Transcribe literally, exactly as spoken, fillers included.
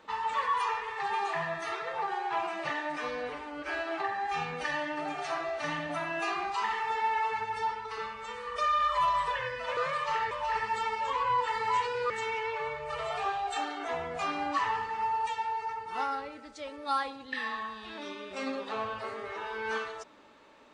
爱的真爱里。